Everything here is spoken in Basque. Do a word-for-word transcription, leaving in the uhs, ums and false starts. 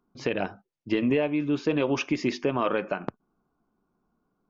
zera, jendea bildu zen eguzki-sistema horretan.